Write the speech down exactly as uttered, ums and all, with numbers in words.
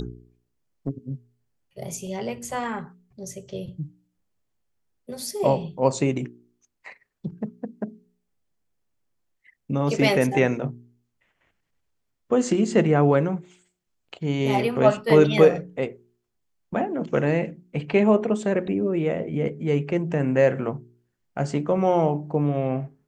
Le decís, Alexa, no sé qué. No sé. O, o Siri. No, ¿Qué sí, te pensás? entiendo. Pues sí, sería bueno Me que, daría un pues, poquito de pues, pues, miedo. eh, bueno, pero es, es que es otro ser vivo y hay, y hay- y hay que entenderlo. Así como, como